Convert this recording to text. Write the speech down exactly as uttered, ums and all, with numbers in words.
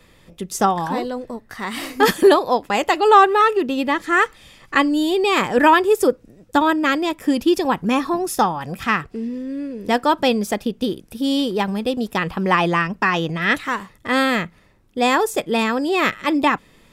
จุดสอง ค่อยลงอกค่ะ ลงอกไปแต่ก็ร้อนมากอยู่ดีนะคะอันนี้เนี่ยร้อนที่สุดตอนนั้นเนี่ยคือที่จังหวัดแม่ฮ่องสอนค่ะแล้วก็เป็นสถิติที่ยังไม่ได้มีการทำลายล้างไปนะค่ะอ่าแล้วเสร็จแล้วเนี่ยอันดับ